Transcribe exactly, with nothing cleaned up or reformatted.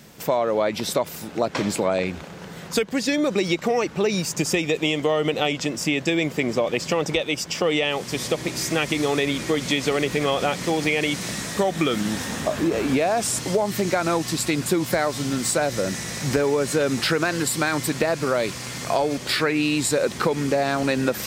far away, just off Leppings Lane. So presumably you're quite pleased to see that the Environment Agency are doing things like this, trying to get this tree out to stop it snagging on any bridges or anything like that, causing any problems? Uh, yes. One thing I noticed in two thousand seven, there was a um, tremendous amount of debris, old trees that had come down in the